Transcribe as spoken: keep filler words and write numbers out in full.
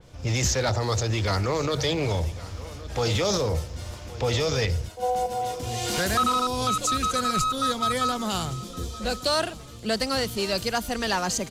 Y dice la farmacéutica, no, no tengo. Pues yodo, pues yode. Tenemos chiste en el estudio, María Lama. Doctor, lo tengo decidido, quiero hacerme la vasectomía.